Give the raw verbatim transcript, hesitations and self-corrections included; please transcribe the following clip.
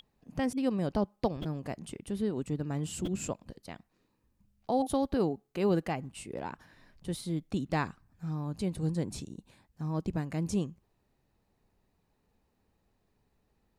但是又没有到冻那种感觉，就是我觉得蛮舒爽的这样。欧洲对我给我的感觉啦，就是地大，然后建筑很整齐，然后地板干净。